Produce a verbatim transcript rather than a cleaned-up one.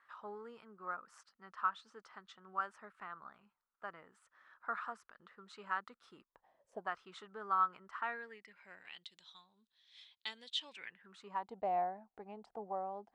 Wholly engrossed, Natasha's attention was her family, that is, her husband, whom she had to keep, so that he should belong entirely to her and to the home, and the children whom she had to bear, bring into the world,